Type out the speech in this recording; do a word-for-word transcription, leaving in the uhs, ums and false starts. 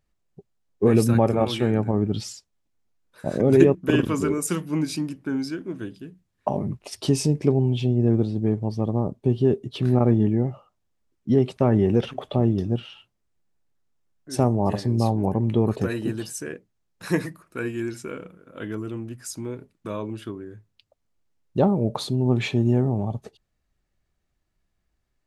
Öyle bir İşte aklıma o marinasyon geldi. yapabiliriz. Yani öyle Bey- yatırırız böyle. Beypazarı'na sırf bunun için gitmemiz yok mu peki? Abi kesinlikle bunun için gidebiliriz Beypazarı'na. Peki kimler geliyor? Yekta gelir, Kutay gelir. Sen varsın, Yani ben şimdi varım. Dört Kutay ettik. gelirse Kutay gelirse agaların bir kısmı dağılmış oluyor. Ya o kısımda da bir şey diyemem artık.